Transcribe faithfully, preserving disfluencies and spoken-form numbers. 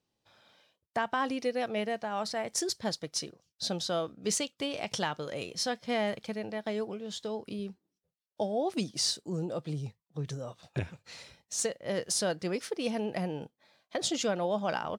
Der er bare lige det der med det, at der også er et tidsperspektiv, som så, hvis ikke det er klappet af, så kan, kan den der reol jo stå i årevis, uden at blive ryddet op. Ja. Så, øh, så det er jo ikke, fordi han, han, han synes jo, han overholder